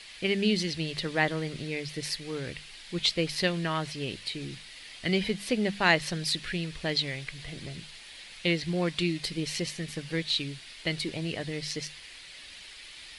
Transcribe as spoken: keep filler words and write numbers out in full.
It amuses me to rattle in ears this word, which they so nauseate to, and if it signifies some supreme pleasure and contentment, it is more due to the assistance of virtue than to any other assistance.